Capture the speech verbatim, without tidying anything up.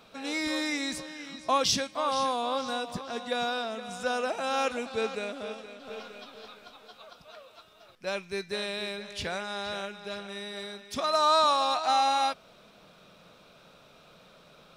نیست عاشقانت اگر ضرر بده، درد دل کردن تو را